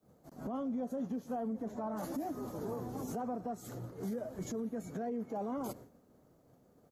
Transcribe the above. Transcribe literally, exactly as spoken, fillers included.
Bang yos jus drive unkes karan zabardast sh unkes drive chalan